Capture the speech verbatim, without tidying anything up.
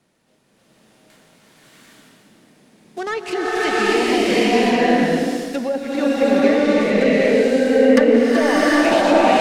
When I consider your head, the work of your fingers,